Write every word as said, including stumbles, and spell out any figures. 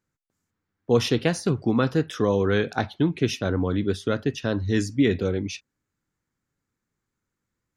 با شکست حکومت ترائوره اکنون کشور مالی به صورت چند حزبی اداره میشود.